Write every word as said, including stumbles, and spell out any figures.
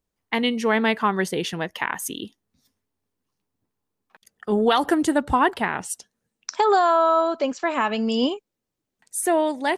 and enjoy my conversation with Cassie. Welcome to the podcast. Hello. Thanks for having me. So let's